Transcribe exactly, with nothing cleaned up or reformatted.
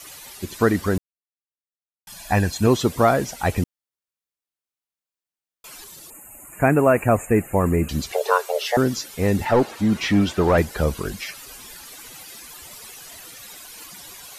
It's Freddie Prinze. And it's no surprise, I can... Kind of like how State Farm agents filter insurance and help you choose the right coverage.